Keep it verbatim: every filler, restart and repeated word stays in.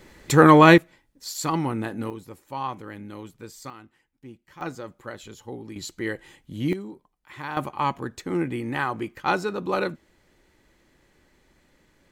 Eternal life, someone that knows the Father and knows the Son because of precious Holy Spirit. You have opportunity now because of the blood of